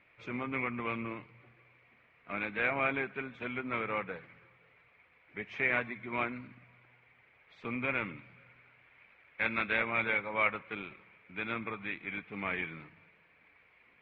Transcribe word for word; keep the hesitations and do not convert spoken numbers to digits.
ചുമന്നു കൊണ്ടുവന്നു. അവനെ ദേവാലയത്തിൽ ചെല്ലുന്നവരോട് ഭിക്ഷയാചിക്കുവാൻ സുന്ദരം എന്ന ദേവാലയ കവാടത്തിൽ ദിനംപ്രതി ഇരുത്തുമായിരുന്നു.